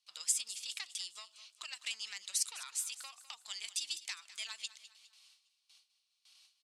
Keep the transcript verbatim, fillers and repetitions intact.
modo significativo con l'apprendimento scolastico o con le attività della vita.